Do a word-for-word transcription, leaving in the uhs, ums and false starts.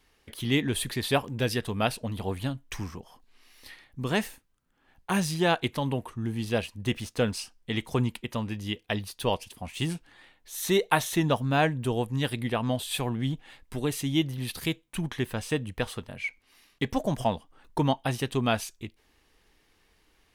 qu'il est le successeur d'Asia Thomas, on y revient toujours. Bref, Asia étant donc le visage des Pistons et les chroniques étant dédiées à l'histoire de cette franchise, c'est assez normal de revenir régulièrement sur lui pour essayer d'illustrer toutes les facettes du personnage. Et pour comprendre comment Asia Thomas est